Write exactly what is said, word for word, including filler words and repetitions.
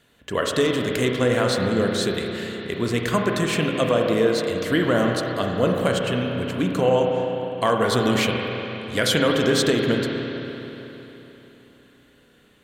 To our stage at the Kaye Playhouse in New York City. It was a competition of ideas in three rounds on one question, which we call our resolution. Yes or no to this statement?